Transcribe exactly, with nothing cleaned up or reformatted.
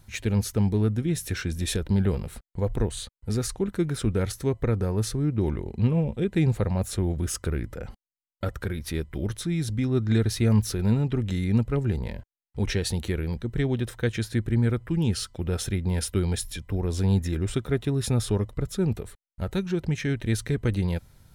В две тысячи четырнадцатом было двести шестьдесят миллионов. Вопрос: за сколько государство продало свою долю? Но эта информация, увы, скрыта. Открытие Турции сбило для россиян цены на другие направления. Участники рынка приводят в качестве примера Тунис, куда средняя стоимость тура за неделю сократилась на сорок процентов, а также отмечают резкое падение